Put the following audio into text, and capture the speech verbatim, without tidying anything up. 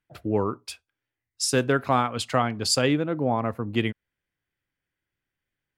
worked said their client was trying to save an iguana from getting